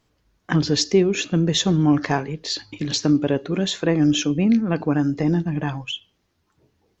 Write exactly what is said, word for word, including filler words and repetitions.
Els estius també són molt càlids i les temperatures freguen sovint la quarantena de graus.